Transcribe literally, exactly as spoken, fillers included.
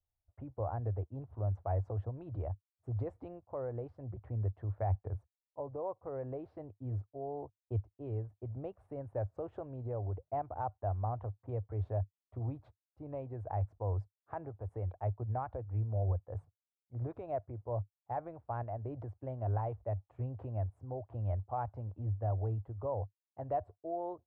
people under the influence via social media, suggesting correlation between the two factors. Although a correlation is all it is, it makes sense that social media would amp up the amount of peer pressure to which teenagers are exposed. one hundred percent. I could not agree more with this. You're looking at people having fun and they're displaying a life that drinking and smoking and partying is the way to go. And that's all